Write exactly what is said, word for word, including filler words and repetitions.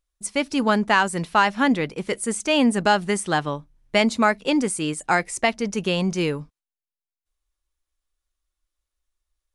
It's fifty-one thousand five hundred if it sustains above this level. Benchmark indices are expected to gain due.